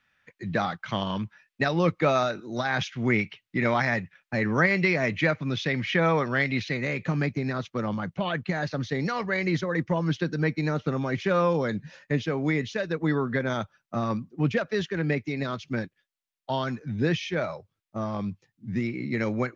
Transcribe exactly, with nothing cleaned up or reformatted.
dot com. Now, look, uh, last week, you know, I had I had Randy, I had Jeff on the same show, and Randy's saying, hey, come make the announcement on my podcast. I'm saying, no, Randy's already promised it to make the announcement on my show. And, and so we had said that we were going to, um, well, Jeff is going to make the announcement on this show. Um, the, you know, when,